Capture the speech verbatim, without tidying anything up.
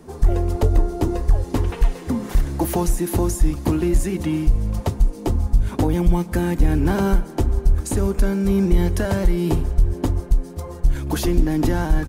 Kufosi fosi kulizidi, oya mwaka jana, sio utani ni hatari, kushinda njaa